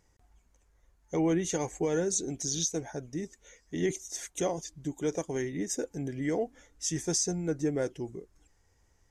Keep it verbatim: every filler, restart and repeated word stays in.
Awal-ik ɣef warraz n tezlit tamḥaddit i ak-d-tefka Tiddukkla Taqbaylit n Lyon s yifassen n Nadia Meɛtub.